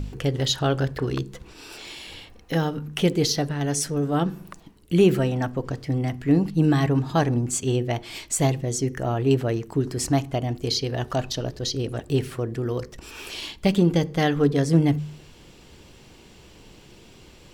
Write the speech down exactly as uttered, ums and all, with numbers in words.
kedves hallgatóit. A kérdésre válaszolva, lévai napokat ünneplünk, immáron harminc éve szervezzük a lévai kultusz megteremtésével kapcsolatos év, évfordulót. Tekintettel, hogy az ünnep